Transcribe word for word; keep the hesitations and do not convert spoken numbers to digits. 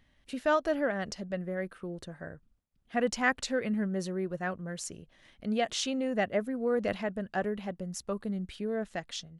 She felt that her aunt had been very cruel to her, had attacked her in her misery without mercy, and yet she knew that every word that had been uttered had been spoken in pure affection,